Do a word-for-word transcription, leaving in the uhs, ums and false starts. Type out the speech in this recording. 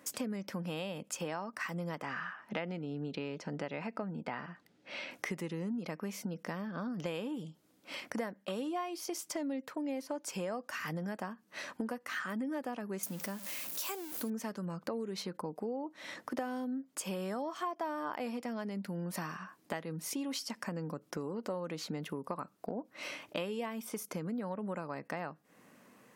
스템을 통해 제어 가능하다라는 의미를 전달을 할 겁니다. 그들은 이라고 했으니까 어, they. 그 다음 에이아이 시스템을 통해서 제어 가능하다. 뭔가 가능하다라고 했으니까 can 동사도 막 떠오르실 거고 그 다음 제어하다에 해당하는 동사 나름 C로 시작하는 것도 떠오르시면 좋을 것 같고 에이아이 시스템은 영어로 뭐라고 할까요?